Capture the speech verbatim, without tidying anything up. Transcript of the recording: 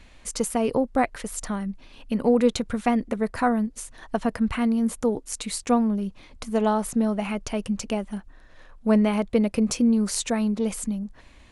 to say all breakfast time in order to prevent the recurrence of her companion's thoughts too strongly to the last meal they had taken together, when there had been a continual strained listening,